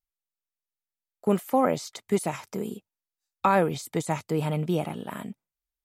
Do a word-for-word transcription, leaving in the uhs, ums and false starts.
Kun Forrest pysähtyi, Iris pysähtyi hänen vierellään.